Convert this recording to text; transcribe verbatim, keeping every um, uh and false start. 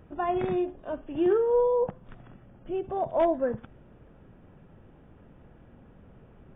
invited a few people over